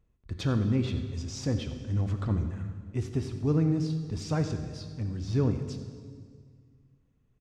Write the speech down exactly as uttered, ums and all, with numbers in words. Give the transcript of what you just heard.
Determination is essential in overcoming them. It's this willingness, decisiveness, and resilience